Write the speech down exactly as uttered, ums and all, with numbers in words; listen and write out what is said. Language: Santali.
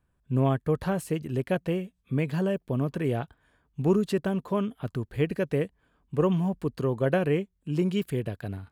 ᱱᱚᱣᱟ ᱴᱚᱴᱷᱟ ᱥᱮᱪ ᱞᱮᱠᱟᱛᱮ ᱢᱮᱜᱷᱟᱞᱚᱭ ᱯᱚᱱᱚᱛ ᱨᱮᱭᱟᱜ ᱵᱩᱨᱩ ᱪᱮᱛᱟᱱ ᱠᱷᱚᱱ ᱟᱹᱛᱩ ᱯᱷᱮᱰ ᱠᱟᱛᱮ ᱵᱨᱚᱦᱢᱚᱯᱩᱛᱨᱚ ᱜᱟᱰᱟ ᱨᱮ ᱞᱤᱸᱜᱤ ᱯᱷᱮᱰ ᱟᱠᱟᱱᱟ ᱾